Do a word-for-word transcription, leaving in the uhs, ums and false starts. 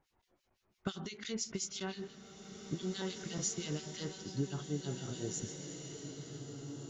Par décret spécial, Mina est placée à la tête de l'armée navarraise.